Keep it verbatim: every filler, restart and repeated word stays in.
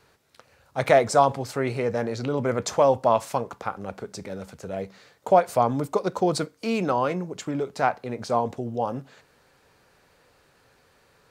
Okay, example three here then is a little bit of a twelve bar funk pattern I put together for today. Quite fun. We've got the chords of E nine, which we looked at in example one.